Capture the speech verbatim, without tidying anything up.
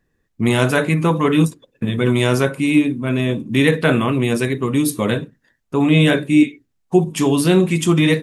Miyazaki তো produce করেন, এবার মিয়াজাকি মানে ডিরেক্টর নন, মিয়াজাকি প্রডিউস করেন। তো উনি আর কি খুব চোজেন কিছু